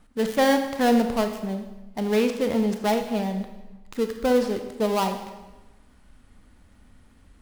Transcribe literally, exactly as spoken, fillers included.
The seraph turned the parchment and raised it in his right hand to expose it to the light.